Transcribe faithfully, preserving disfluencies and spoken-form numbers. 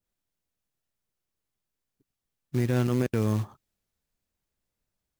Mira, no me lo,